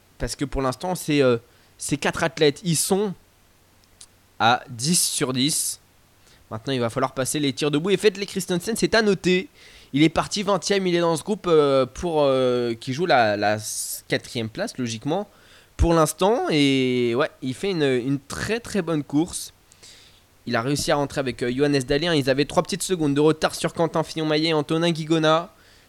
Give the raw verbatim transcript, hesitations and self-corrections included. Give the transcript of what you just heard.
Parce que pour l'instant, c'est, euh, ces quatre athlètes, ils sont à dix sur dix. Maintenant, il va falloir passer les tirs debout. Et Vetle Christensen, c'est à noter. Il est parti vingtième. Il est dans ce groupe euh, pour, euh, qui joue la, la quatrième place, logiquement, pour l'instant. Et ouais, il fait une, une très très bonne course. Il a réussi à rentrer avec euh, Johannes Dahlin. Ils avaient trois petites secondes de retard sur Quentin Fillon-Maillet et Antonin Guigona.